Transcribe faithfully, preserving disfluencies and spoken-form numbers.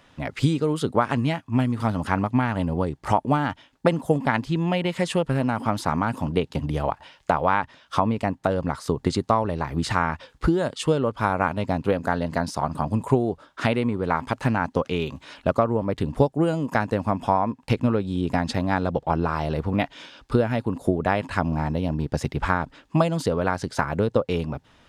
เนี่ยพี่ก็รู้สึกว่าอันเนี้ยมันมีความสำคัญมากๆเลยนะเว้ยเพราะว่าเป็นโครงการที่ไม่ได้แค่ช่วยพัฒนาความสามารถของเด็กอย่างเดียวอ่ะแต่ว่าเขามีการเติมหลักสูตรดิจิทัลหลายๆวิชาเพื่อช่วยลดภาระในการเตรียมการเรียนการสอนของคุณครูให้ได้มีเวลาพัฒนาตัวเองแล้วก็รวมไปถึงพวกเรื่องการเตรียมความพร้อมเทคโนโลยีการใช้งานระบบออนไลน์อะไรพวกเนี้ยเพื่อให้คุณครูได้ทำงานได้อย่างมีประสิทธิภาพไม่ต้องเสียเวลาศึกษาด้วยตัวเองแบบ